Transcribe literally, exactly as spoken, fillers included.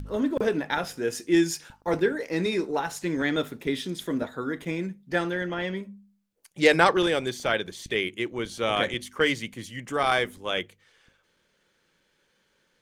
let me go ahead and ask this: Is are there any lasting ramifications from the hurricane down there in Miami? Yeah, not really on this side of the state. It was uh, okay. It's crazy because you drive like